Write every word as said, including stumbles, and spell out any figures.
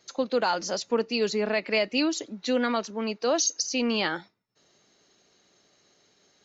culturals, esportius i recreatius junt amb els monitors si n'hi ha.